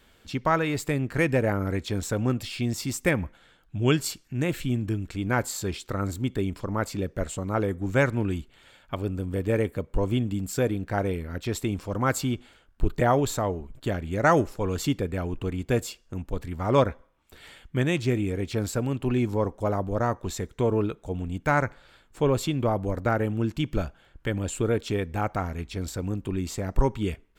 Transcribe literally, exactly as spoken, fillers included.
Principală este încrederea în recensământ și în sistem, mulți nefiind înclinați să-și transmită informațiile personale guvernului, având în vedere că provin din țări în care aceste informații puteau sau chiar erau folosite de autorități împotriva lor. Managerii recensământului vor colabora cu sectorul comunitar, folosind o abordare multiplă, pe măsură ce data recensământului se apropie.